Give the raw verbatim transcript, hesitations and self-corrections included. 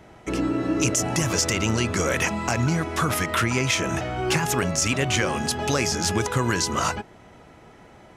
It's devastatingly good, a near-perfect creation. Catherine Zeta-Jones blazes with charisma.